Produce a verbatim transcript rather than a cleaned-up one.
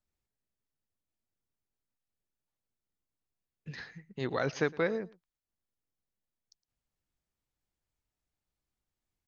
Igual se puede.